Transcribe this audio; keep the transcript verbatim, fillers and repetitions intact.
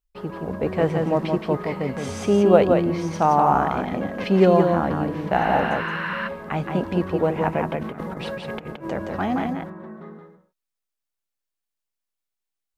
people, because if more people could see what you saw and feel how you felt, I think people would have a better perspective of their planet.